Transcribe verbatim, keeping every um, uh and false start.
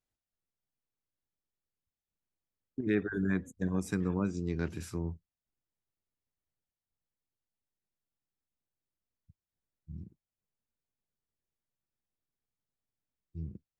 レベルのやつに合わせるのマジ苦手そう。うん。うん